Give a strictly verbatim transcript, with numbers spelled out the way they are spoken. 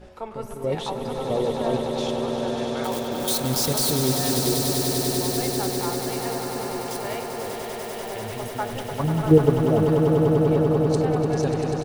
Composition